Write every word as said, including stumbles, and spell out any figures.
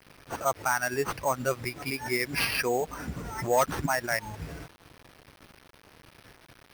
a panelist on the weekly game show What's My Line?